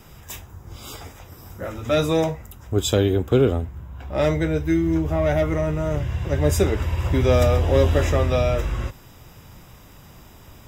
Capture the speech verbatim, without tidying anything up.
Grab the bezel. Which side are you gonna put it on? I'm gonna do how I have it on, uh, like my Civic. Do the oil pressure on the